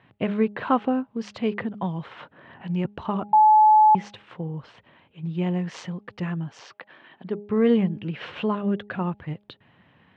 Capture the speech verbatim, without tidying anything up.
Every cover was taken off, and the apartment blazed forth in yellow silk damask and a brilliantly flowered carpet.